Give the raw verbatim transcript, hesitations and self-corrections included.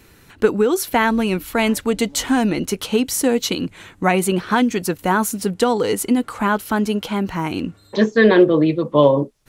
But Will's family and friends were determined to keep searching, raising hundreds of thousands of dollars in a crowdfunding campaign. Just an unbelievable